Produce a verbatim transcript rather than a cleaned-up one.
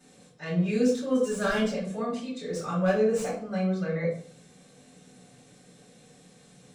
and use tools designed to inform teachers on whether the second language learner